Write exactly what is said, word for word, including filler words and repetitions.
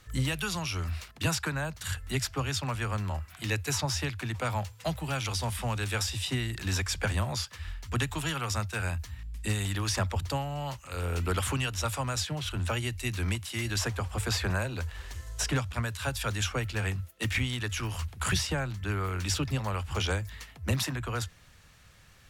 Il y a deux enjeux, bien se connaître et explorer son environnement. Il est essentiel que les parents encouragent leurs enfants à diversifier les expériences pour découvrir leurs intérêts. Et il est aussi important euh, de leur fournir des informations sur une variété de métiers et de secteurs professionnels, ce qui leur permettra de faire des choix éclairés. Et puis, il est toujours crucial de les soutenir dans leurs projets, même s'ils ne correspondent